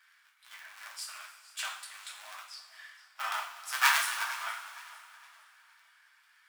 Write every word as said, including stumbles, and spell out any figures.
Yeah, got sort of jumped in towards. Um, so that was a little moment.